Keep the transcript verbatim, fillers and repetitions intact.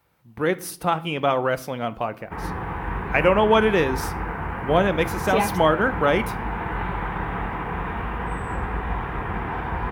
Brits talking about wrestling on podcasts. I don't know what it is. One, it makes it sound yeah. smarter, right?